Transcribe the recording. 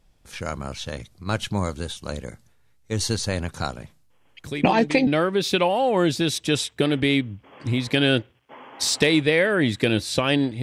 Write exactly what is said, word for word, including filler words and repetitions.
of Sharm el-Sheikh. Much more of this later. Here's Hussein Akali. Cleveland, no, I think nervous at all, or is this just going to be he's going to stay there? He's going to sign